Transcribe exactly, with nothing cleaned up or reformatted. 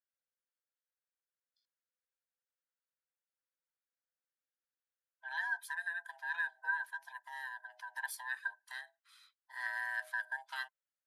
لا بصراحة أنا كنت ألعب فترة كنت أدرس سباحة وبتاع. آه، فكنت